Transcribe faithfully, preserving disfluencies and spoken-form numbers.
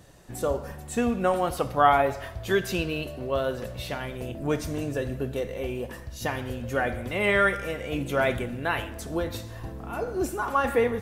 So, to no one's surprise, Dratini was shiny, which means that you could get a shiny Dragonair and a Dragonite, which uh, is not my favorite